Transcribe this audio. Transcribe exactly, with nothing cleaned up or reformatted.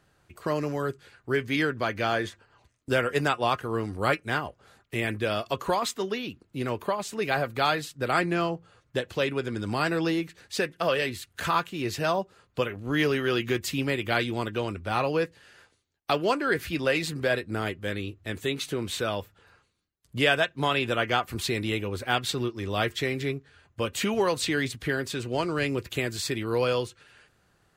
Cronenworth, revered by guys that are in that locker room right now. And uh, across the league, you know, across the league, I have guys that I know that played with him in the minor leagues, said, oh, yeah, he's cocky as hell, but a really, really good teammate, a guy you want to go into battle with. I wonder if he lays in bed at night, Benny, and thinks to himself, yeah, that money that I got from San Diego was absolutely life-changing, but two World Series appearances, one ring with the Kansas City Royals,